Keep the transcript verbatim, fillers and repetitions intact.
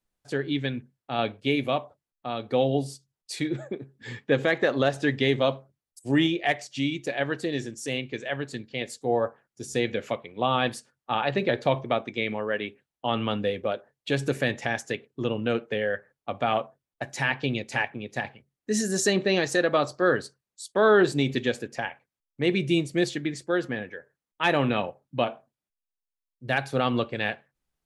Leicester even uh, gave up uh, goals to the fact that Leicester gave up three X G to Everton is insane because Everton can't score to save their fucking lives. Uh, I think I talked about the game already on Monday, but just a fantastic little note there about attacking, attacking, attacking. This is the same thing I said about Spurs. Spurs need to just attack. Maybe Dean Smith should be the Spurs manager. I don't know, but that's what I'm looking at.